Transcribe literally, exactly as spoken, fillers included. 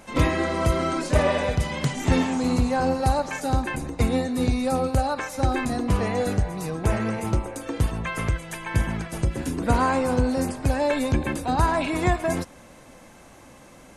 Music. Sing me a love song, any old love song, and take me away. Violins playing, I hear them.